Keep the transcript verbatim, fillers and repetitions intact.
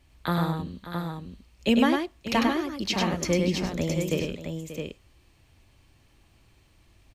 Um, um, it, it might, might God might be trying to tell you some things that, things that